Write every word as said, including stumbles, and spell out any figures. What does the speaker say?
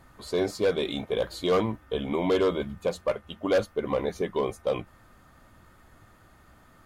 En ausencia de interacción, el número de dichas partículas permanece constante.